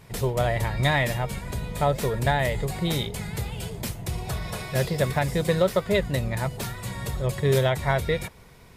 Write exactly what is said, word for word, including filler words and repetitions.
ถูกอะไรหาง่ายนะครับเข้าศูนย์ได้ทุกที่แล้วที่สำคัญคือเป็นรถประเภทหนึ่งนะครับก็คือราคาซื้อ